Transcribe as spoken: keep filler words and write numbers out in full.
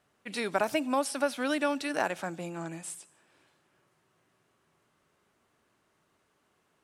You do, but I think most of us really don't do that, if I'm being honest.